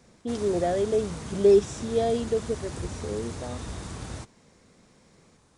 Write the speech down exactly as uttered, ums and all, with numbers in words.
figura de la iglesia y lo que representa.